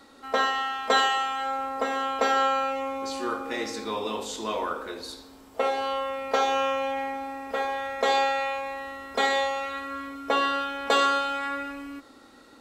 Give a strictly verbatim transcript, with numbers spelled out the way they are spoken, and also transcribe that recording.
This reverb pays to go a little slower because